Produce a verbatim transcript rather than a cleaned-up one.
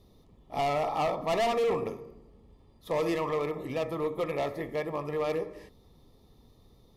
പല ആളുകളുണ്ട്, സ്വാധീനമുള്ളവരും ഇല്ലാത്തവരും ഒക്കെ ഉണ്ട്, രാഷ്ട്രീയക്കാർ, മന്ത്രിമാർ.